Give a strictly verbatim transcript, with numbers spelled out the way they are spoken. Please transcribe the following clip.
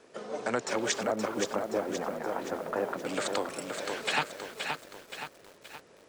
انا تهوشت انا تهوشت تاعي قبل الفطور الحق